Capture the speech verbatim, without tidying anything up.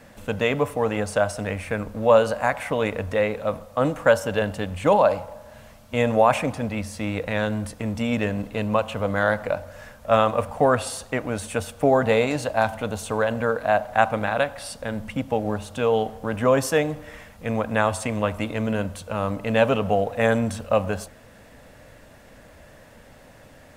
The day before the assassination was actually a day of unprecedented joy in Washington, D C, and indeed in, in much of America. Um, of course, it was just four days after the surrender at Appomattox, and people were still rejoicing in what now seemed like the imminent, um, inevitable end of this